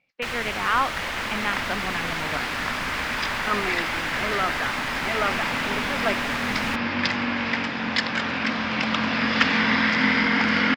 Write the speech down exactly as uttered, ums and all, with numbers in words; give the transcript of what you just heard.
figured it out, and that's someone I want to learn from. Amazing. I love that. I love that. And this is like